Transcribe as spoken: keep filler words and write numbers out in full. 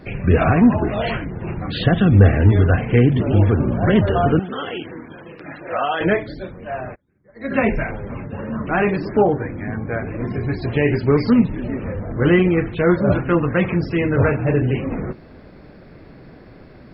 behind which sat a man with a head even redder than mine. Right, next. Good day, sir. My name is Spaulding, and uh, this is Mister Jabez Wilson, willing, if chosen, to fill the vacancy in the Red-Headed League.